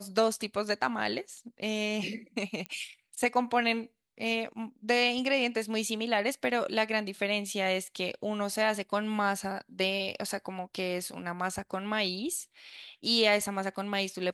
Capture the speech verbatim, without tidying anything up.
dos tipos de tamales. eh, se componen eh, m- de ingredientes muy similares, pero la gran diferencia es que uno se hace con masa de, o sea, como que es una masa con maíz y a esa masa con maíz tú le